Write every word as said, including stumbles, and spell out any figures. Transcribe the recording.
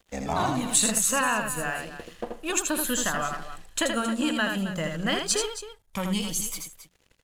No nie przesadzaj. Już to słyszałam. Czego nie ma w internecie, to nie istnieje.